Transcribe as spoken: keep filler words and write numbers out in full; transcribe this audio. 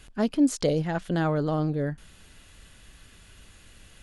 I can stay half an hour longer.